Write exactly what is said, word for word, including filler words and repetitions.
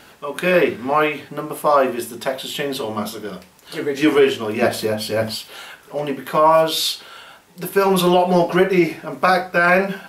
Okay, my number five is the Texas Chainsaw Massacre. The original. The original, yes, yes, yes. Only because the film's a lot more gritty, and back then